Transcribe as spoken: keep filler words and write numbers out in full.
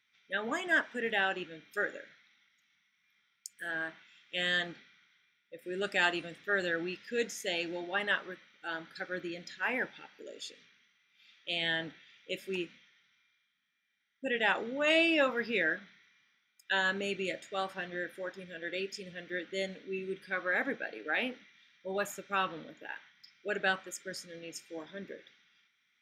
Now, why not put it out even further? Uh, and if we look out even further, we could say, well, why not um, cover the entire population? And if we put it out way over here, uh, maybe at twelve hundred, fourteen hundred, eighteen hundred, then we would cover everybody, right? Well, what's the problem with that? What about this person who needs four hundred?